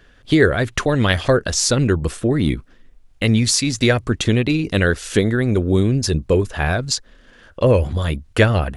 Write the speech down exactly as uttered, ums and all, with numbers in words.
Here, I've torn my heart asunder before you, and you seized the opportunity and are fingering the wounds in both halves? Oh my God,